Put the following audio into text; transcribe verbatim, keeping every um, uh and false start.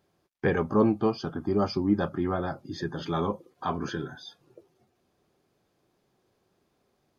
Pero pronto se retiró a su vida privada y se trasladó a Bruselas.